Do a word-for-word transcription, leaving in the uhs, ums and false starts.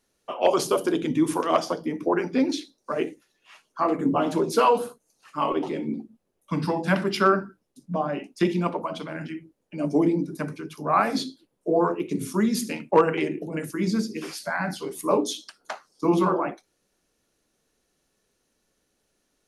all the stuff that it can do for us, like the important things, right? How it can bind to itself, how it can control temperature by taking up a bunch of energy and avoiding the temperature to rise, or it can freeze things, or it, when it freezes, it expands, so it floats. Those are like